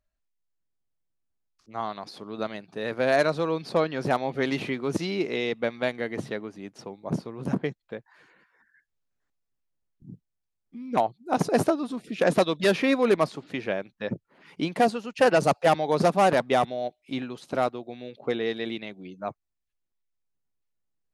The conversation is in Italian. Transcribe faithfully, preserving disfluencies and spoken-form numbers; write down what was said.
No, no, assolutamente. E ve era solo un sogno, siamo felici così e ben venga che sia così, insomma, assolutamente. No, ass è stato sufficie è stato piacevole ma sufficiente. In caso succeda sappiamo cosa fare, abbiamo illustrato comunque le le linee guida.